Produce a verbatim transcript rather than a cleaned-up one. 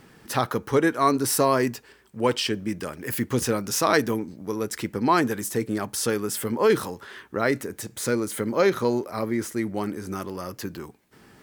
Taka put it on the side, what should be done? If he puts it on the side, don't, well, let's keep in mind that he's taking out pseilis from oichel, right? Pseilis from oichel, obviously one is not allowed to do.